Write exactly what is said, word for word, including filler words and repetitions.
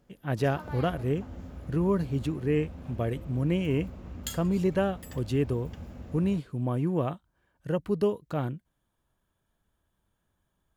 ᱟᱡᱟᱜ ᱚᱲᱟᱜ ᱨᱮ ᱨᱩᱣᱟᱹᱲ ᱦᱤᱡᱩᱜ ᱨᱮ ᱵᱟᱹᱲᱤᱡ ᱢᱚᱱᱮ ᱮ ᱠᱟᱹᱢᱤ ᱞᱮᱫᱟ ᱚᱡᱮ ᱫᱚ ᱩᱱᱤ ᱦᱩᱢᱟᱭᱩᱱ ᱟᱜ ᱨᱟᱹᱯᱩᱫᱚᱜ ᱠᱟᱱ